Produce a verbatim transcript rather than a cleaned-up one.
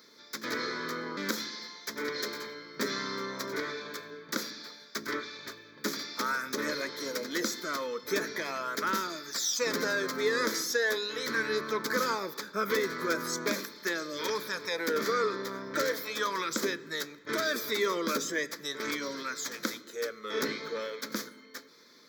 Hann er að gera lista og tékkaðan að, setja upp í Excel, línuritt og graf. Hann veit hvert spekt eða óþekkt eru völd. Gauti jólasveinninn, gauti jólasveinninn, jólasveinninn kemur í kvöld.